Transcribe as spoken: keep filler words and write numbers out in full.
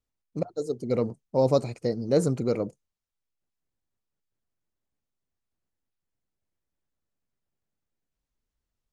لا لازم تجربه، هو فتحك تاني، لازم تجربه.